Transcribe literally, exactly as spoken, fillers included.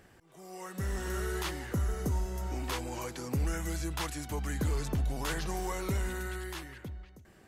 Îmi dau în haită, nu ne vezi în părți, pe brigăzi, București, nu L A.